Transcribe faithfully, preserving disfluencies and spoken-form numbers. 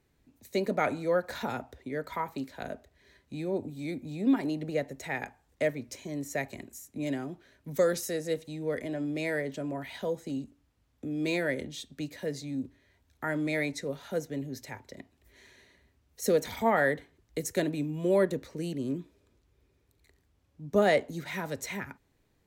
think about your cup, your coffee cup. You, you, you might need to be at the tap every ten seconds, you know, versus if you were in a marriage, a more healthy marriage, because you are married to a husband who's tapped in. So it's hard. It's going to be more depleting, but you have a tap.